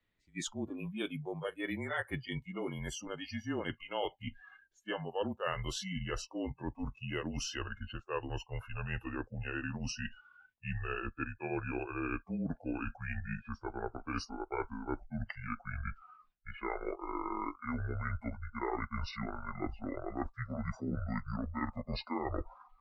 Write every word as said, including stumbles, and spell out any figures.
Si discute l'invio di bombardieri in Iraq e Gentiloni nessuna decisione, Pinotti stiamo valutando, Siria, scontro Turchia-Russia perché c'è stato uno sconfinamento di alcuni aerei russi in eh, territorio eh, turco e quindi c'è stata una protesta da parte della Turchia e quindi diciamo eh, è un momento di grave tensione nella zona. L'articolo di fondo è di Roberto Toscano,